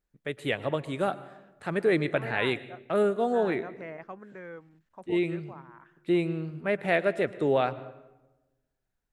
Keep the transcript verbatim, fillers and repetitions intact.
ไปเถียงเขาบางทีก็ทำให้ตัวเองมีปัญหาอีกก็ไม่ได้ก็เออก็งใช่งอีกก็แพ้เขาเหมันเดิมเขาพูดจริงเยอะกว่าจริงไม่แพ้ก็เจ็บตัว